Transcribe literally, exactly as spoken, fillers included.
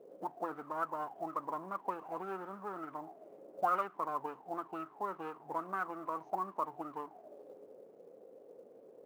இப்போது பாபா இந்த பிரம்மத்தை அறிய விரும்புவனிடம் கவலைப்படாது, உனக்கு இப்போது பிரம்மாவின் தரிசனம் தருகின்றேன்.